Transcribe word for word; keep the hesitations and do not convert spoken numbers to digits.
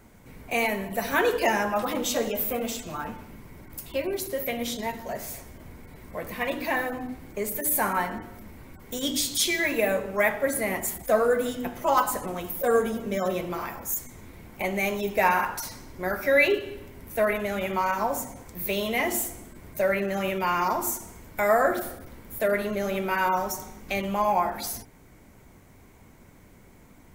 And the honeycomb, I'll go ahead and show you a finished one. Here's the finished necklace, where the honeycomb is the sun. Each Cheerio represents thirty, approximately thirty million miles. And then you've got Mercury, thirty million miles, Venus, thirty million miles, Earth, thirty million miles, and Mars.